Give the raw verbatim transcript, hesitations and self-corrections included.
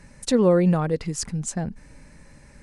Mister Lorry nodded his consent.